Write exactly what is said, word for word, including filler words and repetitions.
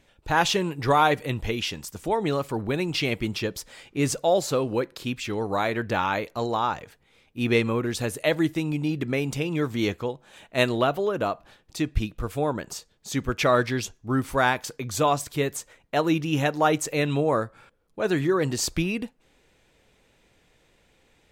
Passion, drive, and patience. The formula for winning championships is also what keeps your ride or die alive. eBay Motors has everything you need to maintain your vehicle and level it up to peak performance. Superchargers, roof racks, exhaust kits, L E D headlights, and more. Whether you're into speed